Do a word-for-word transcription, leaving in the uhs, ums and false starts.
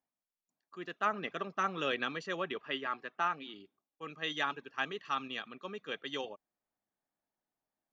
คือจะตั้งเนี่ยก็ต้องตั้งเลยนะ ไม่ใช่ว่าเดี๋ยวพยายามจะตั้งอีก คนพยายามแต่สุดท้ายไม่ทำเนี่ย มันก็ไม่เกิดประโยชน์